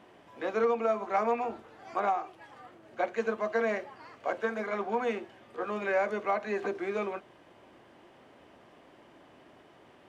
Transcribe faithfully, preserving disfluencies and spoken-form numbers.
నేదురుగొంబల గ్రామము మన గట్కేసరి పక్కనే పద్దెనిమిది ఎకరాల భూమి రెండు వందల యాభై ప్లాట్లు చేసే బీదోలు